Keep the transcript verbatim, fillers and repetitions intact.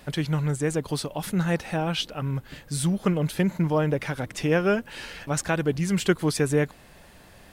natürlich noch eine sehr, sehr große Offenheit herrscht am Suchen und Finden wollen der Charaktere, was gerade bei diesem Stück, wo es ja sehr